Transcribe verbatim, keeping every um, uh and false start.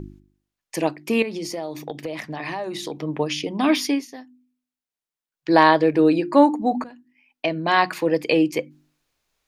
Trakteer jezelf op weg naar huis op een bosje narcissen. Blader door je kookboeken en maak voor het eten